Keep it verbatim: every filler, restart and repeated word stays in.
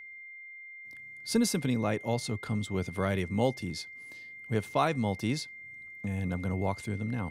Cinesymphony Lite also comes with a variety of multis. We have five multis, and I'm going to walk through them now.